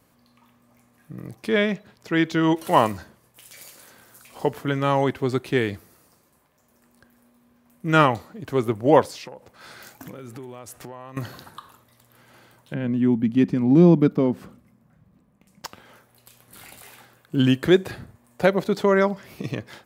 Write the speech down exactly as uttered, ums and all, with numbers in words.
Okay, three, two, one. Hopefully now it was okay. No, it was the worst shot. Let's do last one. And you'll be getting a little bit of liquid type of tutorial.